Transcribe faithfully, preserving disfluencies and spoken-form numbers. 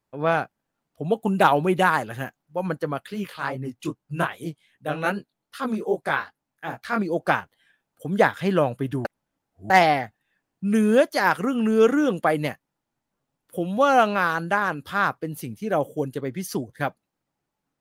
ว่าผมว่าคุณเดาไม่ได้แล้วฮะว่ามันจะมาคลี่คลายในจุดไหนดังนั้นถ้ามีโอกาสอ่ะถ้ามีโอกาสผมอยากให้ลองไปดูแต่เหนือจากเรื่องเนื้อเรื่องไปเนี่ยผมว่างานด้านภาพเป็นสิ่งที่เราควรจะไปพิสูจน์ครับ